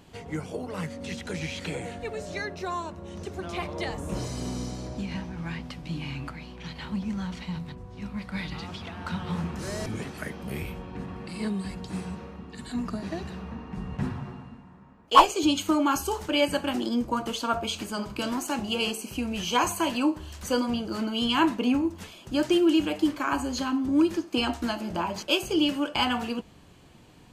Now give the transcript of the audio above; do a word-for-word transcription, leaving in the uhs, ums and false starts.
Your whole life just because you're scared. It was your job to protect us. You have a right to be angry. I know you love him. You'll regret it if you don't come home. You ain't like me. I am like you, and I'm glad. Esse, gente, foi uma surpresa pra mim enquanto eu estava pesquisando, porque eu não sabia. Esse filme já saiu, se eu não me engano, em abril. E eu tenho o livro aqui em casa já há muito tempo, na verdade. Esse livro era um livro